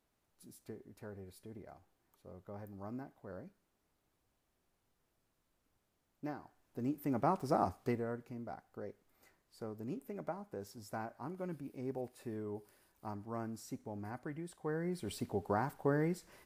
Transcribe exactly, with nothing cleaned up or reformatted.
Teradata Studio. So go ahead and run that query. Now, the neat thing about this, ah, data already came back, great. So the neat thing about this is that I'm going to be able to um, run S Q L MapReduce queries or S Q L Graph queries